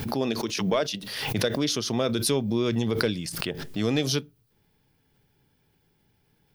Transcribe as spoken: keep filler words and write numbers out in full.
нікого не хочу бачити. І так вийшло, що у мене до цього були одні вокалістки. І вони вже